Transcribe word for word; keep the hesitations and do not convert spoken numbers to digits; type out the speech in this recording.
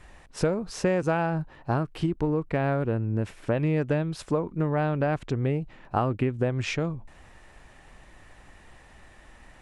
So, says I, I'll keep a lookout, and if any of them's floating around after me, I'll give them a show.